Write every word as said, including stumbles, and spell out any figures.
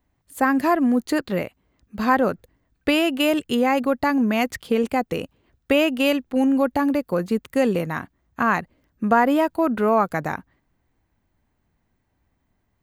ᱥᱟᱝᱜᱷᱟᱨ ᱢᱩᱪᱟᱹᱫ ᱨᱮ, ᱵᱷᱟᱨᱚᱛ ᱯᱮ ᱜᱮᱞ ᱮᱭᱟᱭ ᱜᱚᱴᱟᱝ ᱢᱮᱪ ᱠᱷᱮᱞ ᱠᱟᱛᱮ ᱯᱮ ᱜᱮᱞ ᱯᱩᱱ ᱜᱚᱴᱟᱝ ᱨᱮᱠᱚ ᱡᱤᱛᱠᱟᱹᱨ ᱞᱮᱱᱟ ᱟᱨ ᱵᱟᱨᱭᱟ ᱠᱚ ᱰᱨᱚ ᱟᱠᱟᱫᱟ ᱾